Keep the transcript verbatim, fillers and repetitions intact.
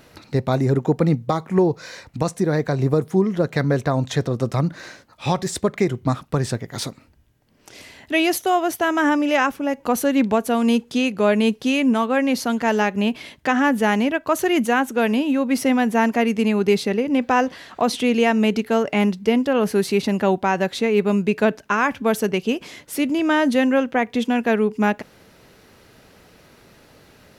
नेपालीहरूको पनि बाक्लो बस्ती रहेका लिभरपुल र क्याम्बेल टाउन क्षेत्र त झन् हटस्पटकै रूपमा परिसकेका छन्। र यस्तो अवस्थामा हामीले आफूलाई कसरी बचाउने, के गर्ने, के नगर्ने शङ्का लाग्ने, कहाँ जाने र कसरी जाँच गर्ने, यो विषयमा जानकारी दिने उद्देश्यले Nepal Australia medical end dental एसोसिएसनका उपाध्यक्ष एवं विगत आठ वर्षदेखि सिडनीमा जेनरल प्र्याक्टिसनरका रूपमा